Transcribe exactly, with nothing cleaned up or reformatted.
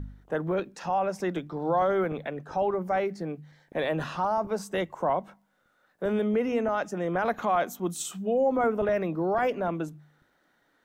that work tirelessly to grow and, and cultivate and, and, and harvest their crop. Then the Midianites and the Amalekites would swarm over the land in great numbers.